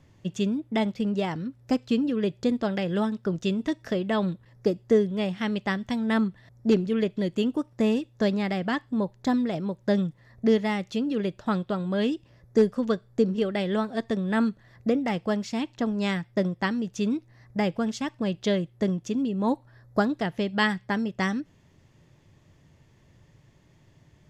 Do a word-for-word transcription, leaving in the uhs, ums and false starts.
mười chín đang thuyên giảm, các chuyến du lịch trên toàn Đài Loan cũng chính thức khởi động kể từ ngày hai mươi tám tháng năm. Điểm du lịch nổi tiếng quốc tế tòa nhà Đài Bắc một trăm lẻ một tầng đưa ra chuyến du lịch hoàn toàn mới từ khu vực tìm hiểu Đài Loan ở tầng năm đến đài quan sát trong nhà tầng tám mươi chín, đài quan sát ngoài trời tầng chín mươi mốt, quán cà phê ba tám mươi tám.